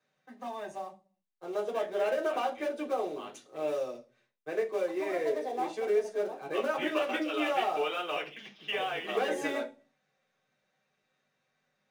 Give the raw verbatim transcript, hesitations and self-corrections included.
ऐसा अन्ना से बात करा रहे, मैं बात कर चुका हूँ, मैंने को ये इशू रेस कर, अरे मैं अभी लॉगिन किया, बोला लॉगिन किया,